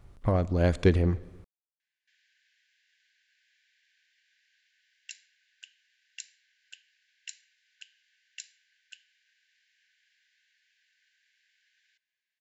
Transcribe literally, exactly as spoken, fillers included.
I laughed at him.